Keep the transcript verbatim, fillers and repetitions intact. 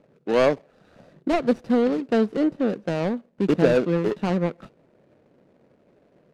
Well, no, this totally goes into it, though, because we're talking about